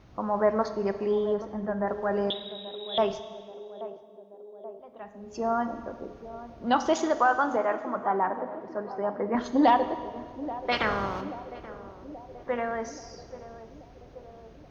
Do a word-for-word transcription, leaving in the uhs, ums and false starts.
como ver los videoclips, entender cuál es la transmisión. Entonces, no sé si se puede considerar como tal arte, porque solo estoy apreciando el arte, pero, pero, pero es...